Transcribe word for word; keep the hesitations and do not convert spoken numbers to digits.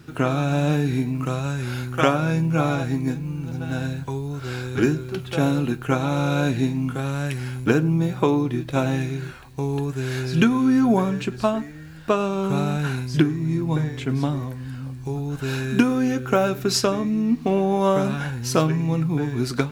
Crying, crying, crying, crying in the night. Oh, little child is crying, crying. Let me hold you tight. Oh, do you want your papa? Crying, do you want your mom? Oh, do you cry for someone, crying, someone who is gone?